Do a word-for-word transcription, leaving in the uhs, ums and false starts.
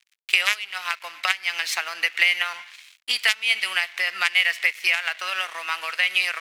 que hoy nos acompañan en el Salón de Pleno, y también de una manera especial a todos los romangordeños y